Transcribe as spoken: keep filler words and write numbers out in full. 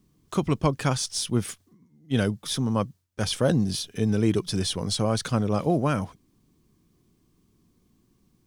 couple of podcasts with, you know, some of my best friends in the lead up to this one. So I was kind of like, oh, wow.